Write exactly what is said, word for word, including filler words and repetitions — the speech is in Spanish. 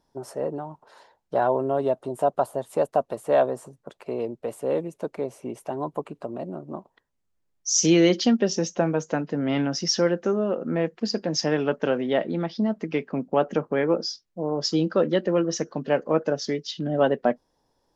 no sé, ¿no? Ya uno ya piensa pasarse hasta P C a veces, porque en P C he visto que sí están un poquito menos, ¿no? Sí, de hecho empecé están bastante menos y sobre todo me puse a pensar el otro día, imagínate que con cuatro juegos o cinco ya te vuelves a comprar otra Switch nueva de pack.